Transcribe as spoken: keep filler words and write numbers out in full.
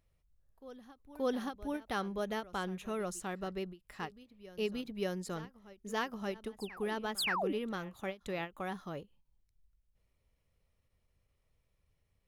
কোলহাপুৰ তাম্বদা পান্ধ্ৰ ৰছাৰ বাবে বিখ্যাত, এবিধ ব্যঞ্জন যাক হয়তো কুকুৰা বা ছাগলীৰ মাংসৰে তৈয়াৰ কৰা হয়।